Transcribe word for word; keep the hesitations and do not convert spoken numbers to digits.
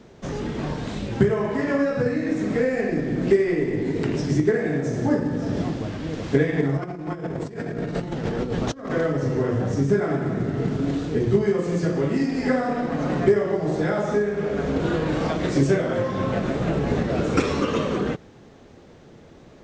Pero ¿qué le voy a pedir si creen que, si, si creen en las encuestas? ¿Creen que nos dan un nueve por ciento? Yo no creo en las encuestas, sinceramente. Estudio ciencia política, veo cómo se hace, sinceramente.